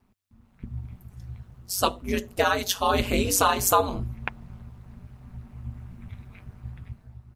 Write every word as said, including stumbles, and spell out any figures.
十月芥菜起晒身